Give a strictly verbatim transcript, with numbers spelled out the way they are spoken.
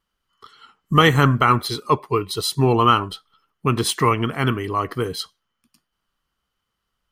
Mayhem bounces upwards a small amount when destroying an enemy like this.